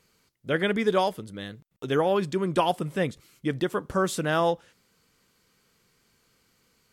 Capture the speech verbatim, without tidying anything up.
They're going to be the Dolphins, man. They're always doing Dolphin things. You have different personnel.